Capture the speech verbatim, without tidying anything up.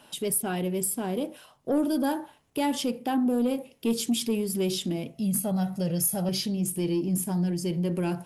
vesaire vesaire. Orada da gerçekten böyle geçmişle yüzleşme, insan hakları, savaşın izleri, insanlar üzerinde bırak,